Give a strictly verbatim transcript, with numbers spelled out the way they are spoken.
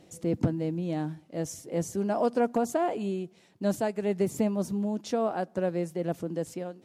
esta pandemia. Es, es una otra cosa y nos agradecemos mucho a través de la Fundación